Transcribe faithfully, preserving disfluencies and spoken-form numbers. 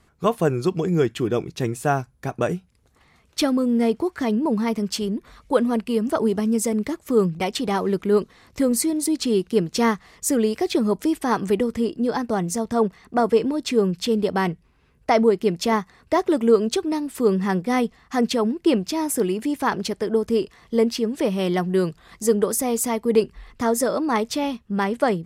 góp phần giúp mỗi người chủ động tránh xa cạm bẫy. Chào mừng ngày Quốc khánh mùng hai tháng chín, quận Hoàn Kiếm và Ủy ban nhân dân các phường đã chỉ đạo lực lượng thường xuyên duy trì kiểm tra, xử lý các trường hợp vi phạm về đô thị như an toàn giao thông, bảo vệ môi trường trên địa bàn. Tại buổi kiểm tra, các lực lượng chức năng phường Hàng Gai, Hàng Trống kiểm tra xử lý vi phạm trật tự đô thị, lấn chiếm vỉa hè lòng đường, dừng đỗ xe sai quy định, tháo dỡ mái che, mái vẩy